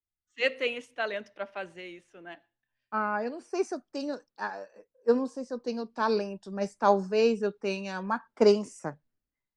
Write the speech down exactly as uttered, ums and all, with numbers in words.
Você tem esse talento pra fazer isso, né? Ah, eu não sei se eu tenho, ah, eu não sei se eu tenho talento, mas talvez eu tenha uma crença.